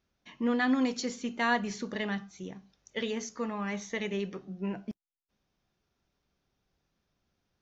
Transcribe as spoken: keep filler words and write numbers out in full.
non hanno necessità di supremazia, riescono a essere dei